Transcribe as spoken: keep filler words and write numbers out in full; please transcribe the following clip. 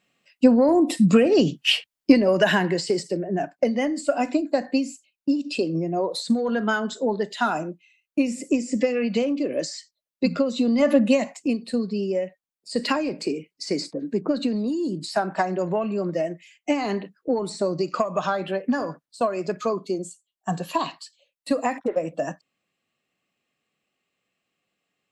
you won't break, you know, the hunger system enough. And then, so I think that this eating, you know, small amounts all the time is, is very dangerous, because you never get into the uh, satiety system, because you need some kind of volume then, and also the carbohydrate, no, sorry, the proteins and the fat to activate that.